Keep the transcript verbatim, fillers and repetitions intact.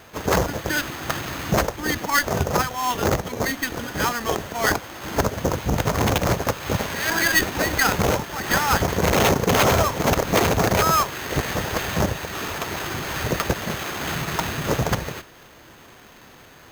There's just three parts of this high wall. This is the weakest and the outermost part. And look at these wind gusts. Oh my god. Whoa. Whoa.